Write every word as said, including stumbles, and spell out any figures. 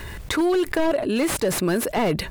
ٹھوٗل کر لسٹس منٛز ایڈ